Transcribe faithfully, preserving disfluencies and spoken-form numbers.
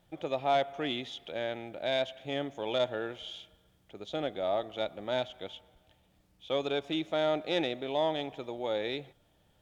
to the high priest and asked him for letters to the synagogues at Damascus, so that if he found any belonging to the way,